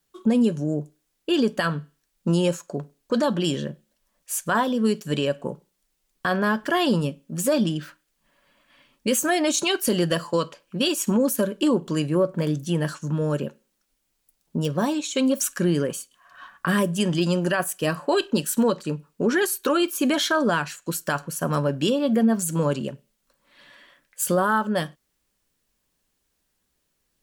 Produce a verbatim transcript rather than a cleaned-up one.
на Неву или там Невку, куда ближе, сваливают в реку, а на окраине в залив. Весной начнется ледоход, весь мусор и уплывет на льдинах в море. Нева еще не вскрылась, а один ленинградский охотник, смотрим, уже строит себе шалаш в кустах у самого берега на взморье. Славно!